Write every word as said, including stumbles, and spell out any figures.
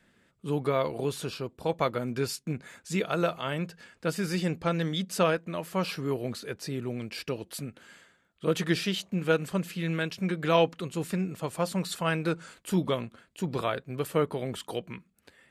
Sogar russische Propagandisten, sie alle eint, dass sie sich in Pandemiezeiten auf Verschwörungserzählungen stürzen. Solche Geschichten werden von vielen Menschen geglaubt und so finden Verfassungsfeinde Zugang zu breiten Bevölkerungsgruppen.